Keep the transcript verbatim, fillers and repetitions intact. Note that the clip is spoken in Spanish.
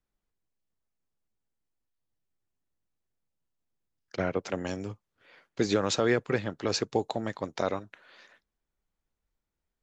Claro, tremendo. Pues yo no sabía, por ejemplo, hace poco me contaron